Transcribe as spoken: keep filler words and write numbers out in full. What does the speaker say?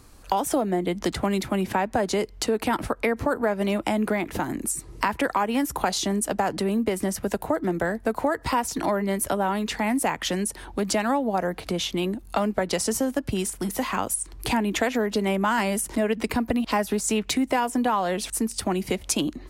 also amended the twenty twenty-five budget to account for airport revenue and grant funds. After audience questions about doing business with a court member, the court passed an ordinance allowing transactions with General Water Conditioning, owned by Justice of the Peace Lisa House. County Treasurer Danae Mize noted the company has received two thousand dollars since twenty fifteen.